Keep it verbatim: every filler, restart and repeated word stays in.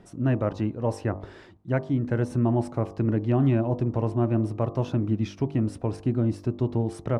najbardziej Rosja. Jakie interesy ma Moskwa w tym regionie? O tym porozmawiam z Bartoszem Bieliszczukiem z Polskiego Instytutu Spraw